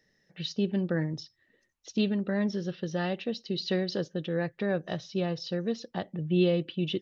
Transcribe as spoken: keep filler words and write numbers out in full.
Doctor Stephen Burns. Stephen Burns is a physiatrist who serves as the director of S C I service at the V A Puget